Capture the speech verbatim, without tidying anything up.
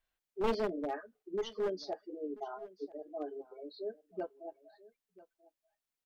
Més enllà, just començar a fer mirar el poder de la noblesa i el clergat.